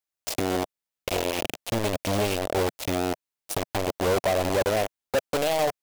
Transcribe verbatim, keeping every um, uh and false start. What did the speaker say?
to a human being or to some kind of robot on the other end. But for now,